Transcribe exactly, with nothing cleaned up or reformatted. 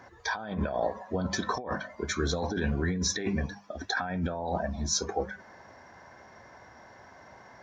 Tyndall went to court, which resulted in reinstatement of Tyndall and his supporter.